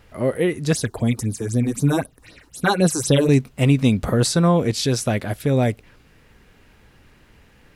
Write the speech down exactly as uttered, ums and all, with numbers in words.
or it, just acquaintances. And it's not, it's not necessarily anything personal. It's just like, I feel like